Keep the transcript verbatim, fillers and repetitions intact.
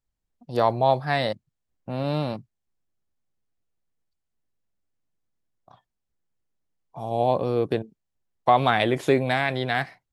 ยอมมอบให้อืมอ๋อเออเป็นความหมายลึกซึ้งนะอันนี้นะ